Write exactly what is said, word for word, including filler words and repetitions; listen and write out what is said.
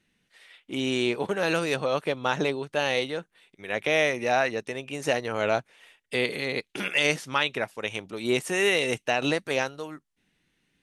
Y uno de los videojuegos que más le gustan a ellos, y mira que ya, ya tienen quince años, ¿verdad? Eh, eh, es Minecraft, por ejemplo. Y ese de, de estarle pegando